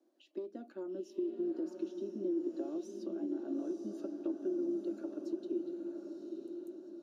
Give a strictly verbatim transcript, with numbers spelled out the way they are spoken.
Später kam es wegen des gestiegenen Bedarfs zu einer erneuten Verdoppelung der Kapazität.